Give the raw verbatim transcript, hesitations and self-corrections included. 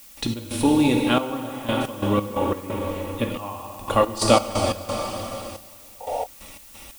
It had been fully an hour and a half on the road already, and ah, the car would stop again.